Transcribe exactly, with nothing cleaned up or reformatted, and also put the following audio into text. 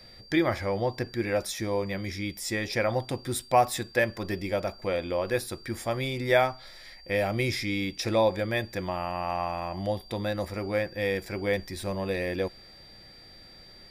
Prima c'avevo molte più relazioni, amicizie, c'era molto più spazio e tempo dedicato a quello. Adesso più famiglia, eh, amici ce l'ho ovviamente, ma molto meno frequen- eh, frequenti sono le, le